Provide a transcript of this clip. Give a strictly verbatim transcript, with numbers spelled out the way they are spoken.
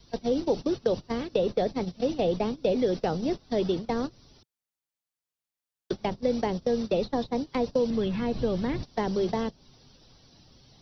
cho thấy một bước đột phá để trở thành thế hệ đáng để lựa chọn nhất thời điểm đó. Được đặt lên bàn cân để so sánh iPhone mười hai Pro Max và mười ba